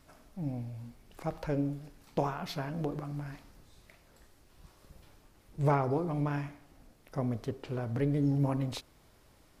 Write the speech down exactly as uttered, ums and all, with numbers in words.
pháp thân tỏa sáng bụi băng mai, vào bụi băng mai, còn mình dịch là bringing morning.